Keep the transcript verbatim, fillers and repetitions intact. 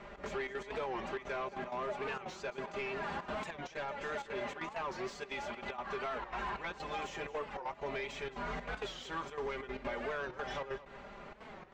Three years ago on three thousand dollars, we now have seventeen, ten chapters, and three thousand cities have adopted our resolution or proclamation to serve their women by wearing her colored